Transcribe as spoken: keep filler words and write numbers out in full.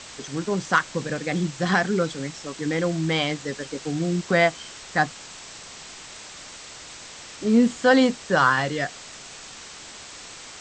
ci ho voluto un sacco per organizzarlo, ci ho messo più o meno un mese, perché comunque cioè, in solitaria.